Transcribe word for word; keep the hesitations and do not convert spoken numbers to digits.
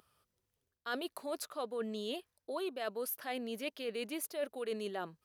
আমি খোঁজখবর নিয়ে ওই ব্যবস্থায় নিজেকে রেজিস্টার করে নিলাম।